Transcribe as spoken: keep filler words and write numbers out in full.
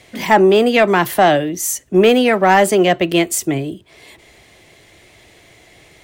How many are my foes? Many are rising up against me.